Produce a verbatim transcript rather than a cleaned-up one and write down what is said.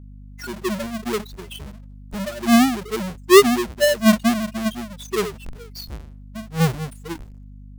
Crypto Fuel Station, providing you with over forty-eight thousand cubic inches of storage space.